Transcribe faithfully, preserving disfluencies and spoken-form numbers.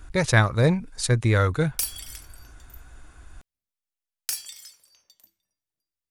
"Get out then," said the ogre.